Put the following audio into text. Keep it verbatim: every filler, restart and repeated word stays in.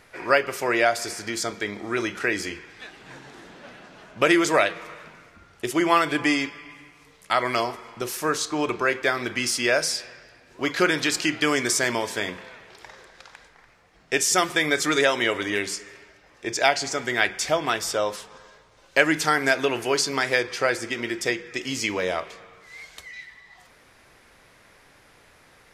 right before he asked us to do something really crazy. But he was right. If we wanted to be, I don't know, the first school to break down the B C S, we couldn't just keep doing the same old thing. It's something that's really helped me over the years. It's actually something I tell myself every time that little voice in my head tries to get me to take the easy way out.